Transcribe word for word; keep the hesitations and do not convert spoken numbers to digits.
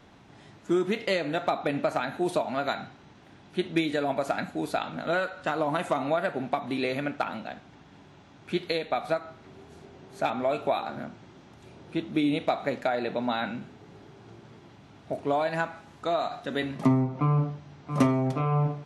คือพิษ A ผมจะปรับเป็นประสานคู่สองแล้วกันพิษ B จะลองประสานคู่สามนะแล้วจะลองให้ฟังว่าถ้าผมปรับดีเลย์ให้มันต่างกันพิษ A ปรับสักสามร้อยกว่านะครับพิษ B นี่ปรับไกลๆเลยประมาณหกร้อยนะครับก็จะเป็น